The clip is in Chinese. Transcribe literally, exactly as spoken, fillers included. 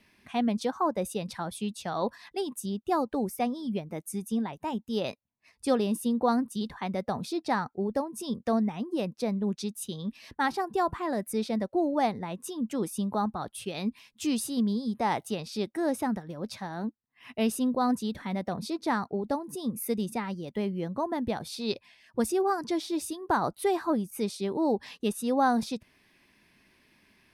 开门之后的现钞需求，立即调度三亿元的资金来带电。就连星光集团的董事长吴东进都难掩震怒之情，马上调派了资深的顾问来进驻星光保全，巨细靡遗地检视各项的流程。而星光集团的董事长吴东进私底下也对员工们表示，我希望这是星保最后一次失误，也希望是